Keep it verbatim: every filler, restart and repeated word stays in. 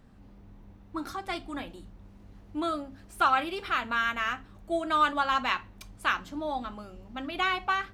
มึงเข้าใจกูหน่อยดิมึงสองอาทิตย์ที่ผ่านมานะกูนอนวันละแบบสามชั่วโมงอะมึงมันไม่ได้ปะ